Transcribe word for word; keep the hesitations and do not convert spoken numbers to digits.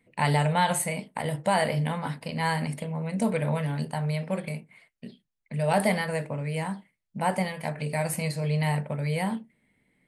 alarmarse a los padres, ¿no? Más que nada en este momento, pero bueno, él también porque lo va a tener de por vida, va a tener que aplicarse insulina de por vida.